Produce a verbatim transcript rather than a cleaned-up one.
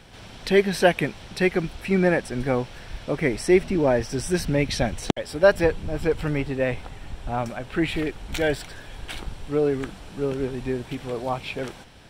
take a second, take a few minutes and go, okay, safety wise, does this make sense? Alright, so that's it. That's it for me today. Um, I appreciate you guys, really, really, really do, the people that watch every